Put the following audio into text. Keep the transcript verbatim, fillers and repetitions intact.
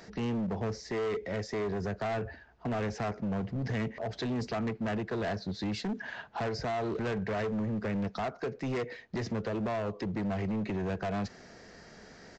बहुत से ऐसे रजाकार हमारे साथ मौजूद हैं। ऑस्ट्रेलियन इस्लामिक मेडिकल एसोसिएशन हर साल ब्लड ड्राइव मुहिम का इनेकाद करती है, जिसमें तलबा और तिब्बी माहिरीन की रजाकाराना